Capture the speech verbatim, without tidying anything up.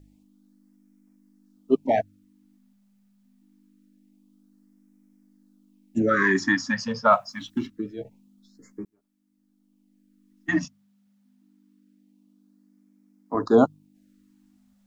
Ouais, ouais, c'est c'est- c'est ça, c'est ce que je peux dire. C'est ce que je peux dire. Ok.